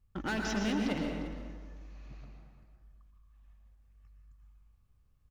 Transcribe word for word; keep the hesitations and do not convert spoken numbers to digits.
Ah, excelente.